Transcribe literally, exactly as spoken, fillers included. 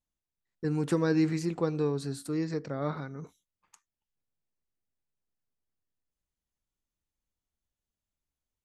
Es mucho más difícil cuando se estudia y se trabaja, ¿no?